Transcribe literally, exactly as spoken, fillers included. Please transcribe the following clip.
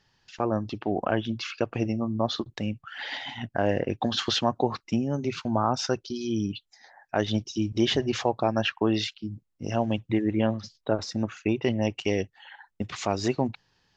falando, tipo, a gente fica perdendo o nosso tempo. É, é como se fosse uma cortina de fumaça que a gente deixa de focar nas coisas que realmente deveriam estar sendo feitas, né? Que é tipo, fazer com